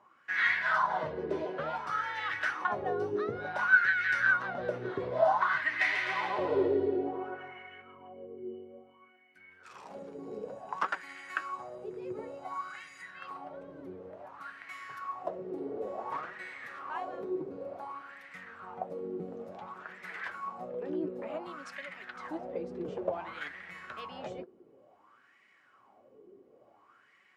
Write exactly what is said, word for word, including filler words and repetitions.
Toothpaste and she wanted it. Maybe you should